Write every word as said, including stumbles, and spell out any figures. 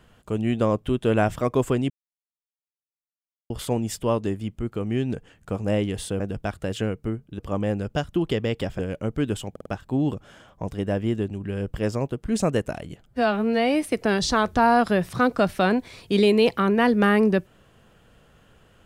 Connu dans toute la francophonie pour son histoire de vie peu commune, Corneille se met de partager un peu, se promène partout au Québec à faire un peu de son parcours. André David nous le présente plus en détail. Corneille, c'est un chanteur francophone. Il est né en Allemagne de